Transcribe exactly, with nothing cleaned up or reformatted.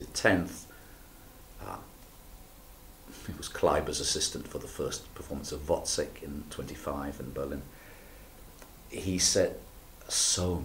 The tenth, uh, it was Kleiber's assistant for the first performance of Wozzeck in twenty-five in Berlin. He said so